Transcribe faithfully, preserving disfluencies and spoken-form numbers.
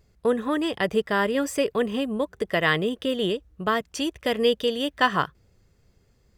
उन्होंने अधिकारियों से उन्हें मुक्त कराने के लिए बातचीत करने के लिए कहा।